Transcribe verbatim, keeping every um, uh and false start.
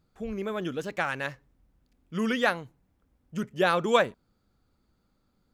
พรุ่งนี้ไม่วันหยุดราชการนะรู้หรือยังหยุดยาวด้วย